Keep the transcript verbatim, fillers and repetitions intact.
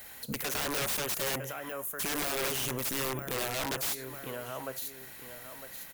because I know firsthand, because I know firsthand through my relationship with you, you know how much, you know how much, you know how much.